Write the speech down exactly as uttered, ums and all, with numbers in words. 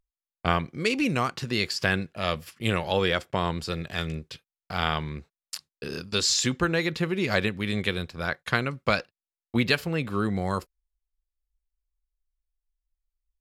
Um, maybe not to the extent of, you know, all the F-bombs and, and um, the super negativity. I didn't, we didn't get into that kind of, but we definitely grew more